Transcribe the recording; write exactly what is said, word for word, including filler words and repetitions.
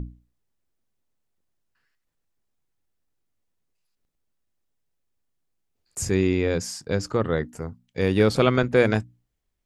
Sí, es, es correcto. Eh, yo solamente en,